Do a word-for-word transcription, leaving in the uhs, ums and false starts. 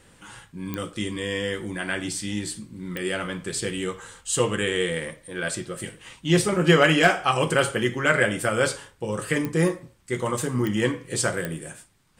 no tiene un análisis medianamente serio sobre la situación. Y esto nos llevaría a otras películas realizadas por gente que conoce muy bien esa realidad.